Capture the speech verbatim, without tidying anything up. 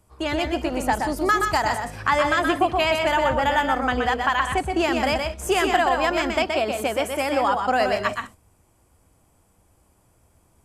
Tiene que utilizar sus máscaras. Además dijo que espera volver a la normalidad para septiembre, siempre obviamente que el C D C lo apruebe.